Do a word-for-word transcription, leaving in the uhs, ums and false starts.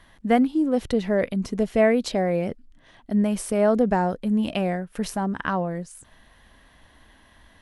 Then he lifted her into the fairy chariot, and they sailed about in the air for some hours.